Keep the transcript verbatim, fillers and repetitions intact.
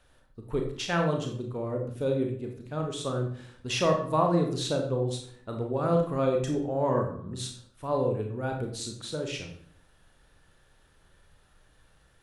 The quick challenge of the guard, the failure to give the countersign, the sharp volley of the sentinels, and the wild cry to arms followed in rapid succession.